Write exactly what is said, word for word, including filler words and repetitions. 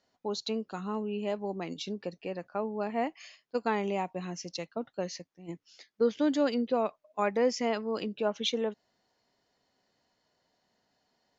Posting कहाँ हुई है वो मेंशन करके रखा हुआ है, तो काइंडली आप यहाँ से चेकआउट कर सकते हैं। दोस्तों जो इनके ऑर्डर्स हैं वो इनके ऑफिशियल